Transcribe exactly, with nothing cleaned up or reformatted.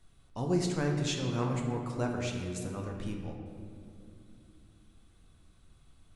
always trying to show how much more clever she is than other people.